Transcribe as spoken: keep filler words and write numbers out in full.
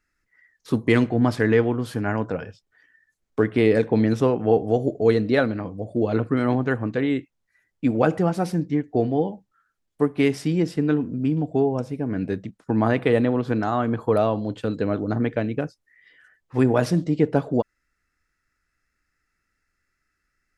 supieron cómo hacerle evolucionar otra vez. Porque al comienzo, vos, vos hoy en día al menos, vos jugás los primeros Monster Hunter y igual te vas a sentir cómodo porque sigue siendo el mismo juego básicamente. Tipo, por más de que hayan evolucionado y mejorado mucho el tema de algunas mecánicas, pues igual sentí que estás jugando